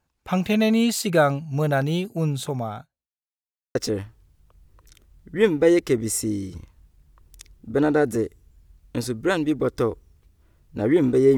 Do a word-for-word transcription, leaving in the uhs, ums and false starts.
फांथेनायनि सिगां मोनानि उन समा। Wim bɛyɛ kebisi. Benada de nso brand bi bɔtɔ na wim bɛyɛ